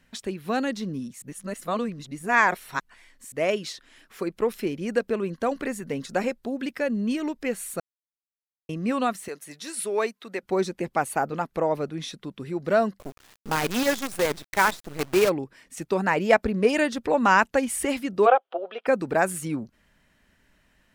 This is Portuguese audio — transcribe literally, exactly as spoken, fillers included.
Esta Ivana Diniz, nós falamos de Zarfa dez, foi proferida pelo então presidente da República, Nilo Peçanha. Em mil novecentos e dezoito, depois de ter passado na prova do Instituto Rio Branco, Maria José de Castro Rebelo se tornaria a primeira diplomata e servidora pública do Brasil.